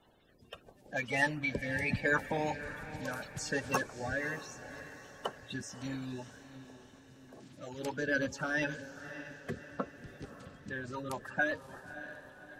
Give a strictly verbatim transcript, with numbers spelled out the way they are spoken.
Again, be very careful not to hit wires. Just do a little bit at a time. There's a little cut